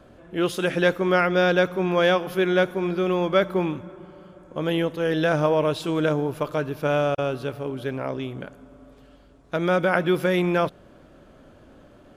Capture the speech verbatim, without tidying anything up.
يصلح لكم أعمالكم ويغفر لكم ذنوبكم، ومن يطع الله ورسوله فقد فاز فوزا عظيما. أما بعد، فإن